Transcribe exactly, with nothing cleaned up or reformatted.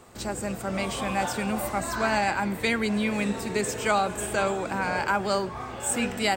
Just information, as you know, François, I'm very new into this job, so uh, I will seek the